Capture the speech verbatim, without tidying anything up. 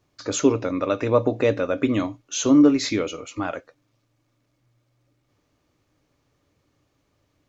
Els que surten de la teva boqueta de pinyó són deliciosos, Marc.